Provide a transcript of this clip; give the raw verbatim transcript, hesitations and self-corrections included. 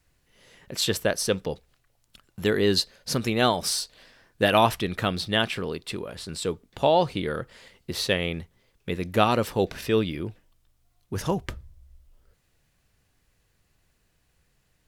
It's just that simple. There is something else that often comes naturally to us. And so Paul here is saying, may the God of hope fill you with hope.